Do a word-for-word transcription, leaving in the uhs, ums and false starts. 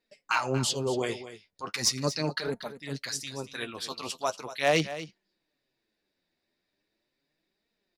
a un solo güey, porque si no tengo que repartir el castigo entre los otros cuatro que hay.